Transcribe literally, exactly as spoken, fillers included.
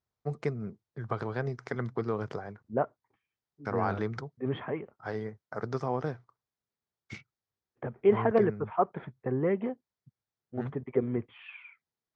ممكن البغبغان يتكلم بكل لغات العالم. لا، أنت لو ده علمته دي مش حقيقة. هيرددها وراك. طب ايه الحاجة اللي ممكن بتتحط في التلاجة وما مم. بتتجمدش؟